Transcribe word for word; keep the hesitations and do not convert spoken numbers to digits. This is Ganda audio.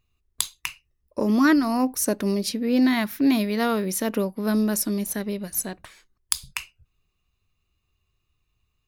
Omwana owookusatu mu kibiina yafuna ebirabo bisatu okuva mu basomesa be basatu.